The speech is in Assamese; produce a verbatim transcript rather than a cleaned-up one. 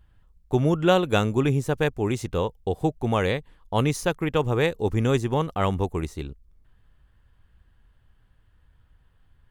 কুমুদলাল গাংগুলী হিচাপে পৰিচিত অশোক কুমাৰে অনিচ্ছাকৃতভাৱে অভিনয় জীৱন আৰম্ভ কৰিছিল।